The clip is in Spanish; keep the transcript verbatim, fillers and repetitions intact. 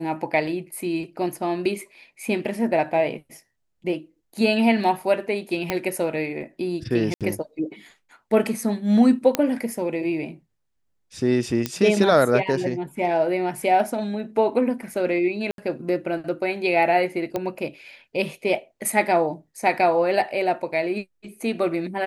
un apocalipsis, con zombies, siempre se trata de eso, de quién es el más fuerte y quién es el que sobrevive, y quién Sí, es el que sí. sobrevive, porque son muy pocos los que sobreviven. Sí, sí, sí, sí, la verdad es que Demasiado, sí. demasiado, demasiado. Son muy pocos los que sobreviven y los que de pronto pueden llegar a decir como que este se acabó, se acabó el, el apocalipsis, volvimos a la